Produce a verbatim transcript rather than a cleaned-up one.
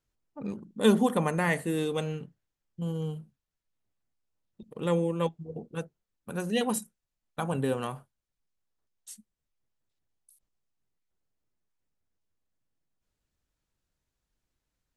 เออพูดกับมันได้คือมันอืมเราเราเรามันจะเรียกว่ารักเหมือนเดิมเนาะ